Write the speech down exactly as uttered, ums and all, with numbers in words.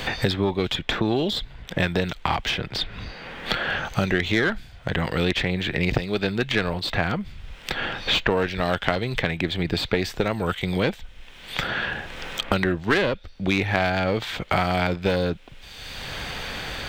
is we'll go to Tools and then Options. Under here, I don't really change anything within the Generals tab. Storage and Archiving kind of gives me the space that I'm working with. Under R I P, we have uh, the